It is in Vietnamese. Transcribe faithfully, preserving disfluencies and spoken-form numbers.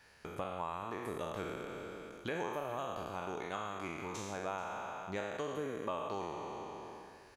Văn hóa lễ hội ẩm thực. Lễ hội văn hóa ẩm thực Hà Nội năm hai nghìn không trăm hai mươi ba nhằm tôn vinh bảo tồn